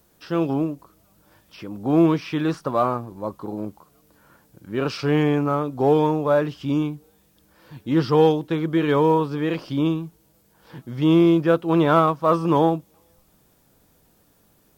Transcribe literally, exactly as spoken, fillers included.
луг, чем гуще листва вокруг. Вершина голой ольхи и желтых берез верхи видят, уняв озноб,